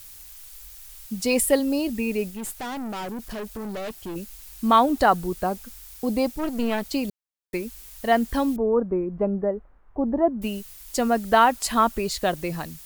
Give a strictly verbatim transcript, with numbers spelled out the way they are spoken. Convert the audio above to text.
ਜੈਸਲਮੇਰ ਦੇ ਰੇਗਿਸਤਾਨ ਮਾਰੂਥਲ ਤੋਂ ਲੈ ਕੇ ਮਾਊਂਟ ਆਬੂ ਤੱਕ, ਉਦੈਪੁਰ ਦੀਆਂ ਝੀਲਾਂ ਅਤੇ ਰਣਥੰਭੌਰ ਦੇ ਜੰਗਲ ਕੁਦਰਤ ਦੀ ਚਮਕਦਾਰ ਛਾਂ ਪੇਸ਼ ਕਰਦੇ ਹਨ।